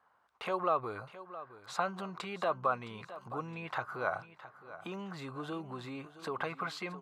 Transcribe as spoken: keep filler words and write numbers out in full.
थेवब्लाबो सानजुनथि दाब्बानि गुननि थाखोआ इं जिगुजौ गुजि जौथाइफोरसिम